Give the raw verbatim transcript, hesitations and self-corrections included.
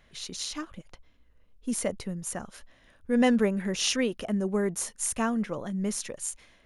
She shouted, he said to himself, remembering her shriek and the words scoundrel and mistress.